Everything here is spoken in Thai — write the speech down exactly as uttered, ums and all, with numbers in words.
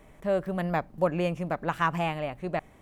เธอคือมันแบบบทเรียนคือแบบราคาแพงเลยอะคือแบบ